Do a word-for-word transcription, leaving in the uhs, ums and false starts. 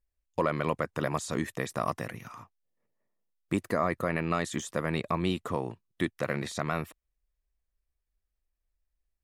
Olemme lopettelemassa yhteistä ateriaa. Pitkäaikainen naisystäväni Amiko, tyttäreni Samantha,